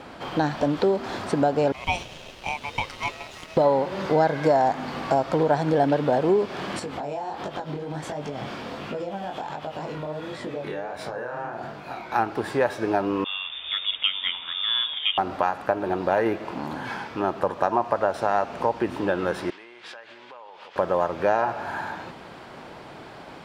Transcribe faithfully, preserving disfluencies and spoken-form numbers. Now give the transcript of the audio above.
Nah, tentu sebagai bahwa warga uh, Kelurahan Jelambar Baru supaya tetap di rumah saja. Bagaimana Pak? Apakah imbauan ini sudah? Ya, saya antusias dengan manfaatkan dengan baik. Hmm. Nah, terutama pada saat covid sembilan belas ini, saya himbau kepada warga